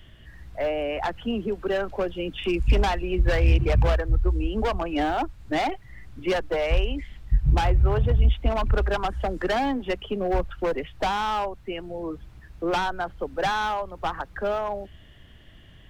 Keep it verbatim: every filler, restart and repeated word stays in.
É, aqui em Rio Branco a gente finaliza ele agora no domingo, amanhã, né? dia dez, mas hoje a gente tem uma programação grande aqui no Horto Florestal, temos lá na Sobral, no Barracão,